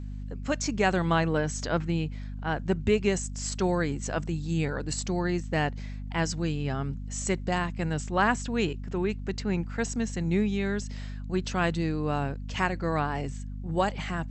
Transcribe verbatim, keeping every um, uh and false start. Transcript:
put together my list of the uh, the biggest stories of the year, the stories that as we um, sit back in this last week, the week between Christmas and New Year's, we try to uh, categorize what happened